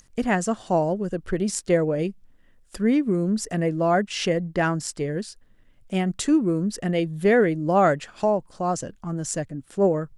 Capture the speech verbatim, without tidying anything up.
It has a hall with a pretty stairway, three rooms and a large shed downstairs, and two rooms and a very large hall closet on the second floor.